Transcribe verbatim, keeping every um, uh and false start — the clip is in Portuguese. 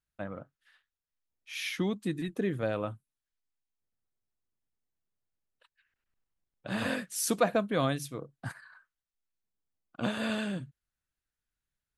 Lembra? Chute de trivela. Super campeões, pô.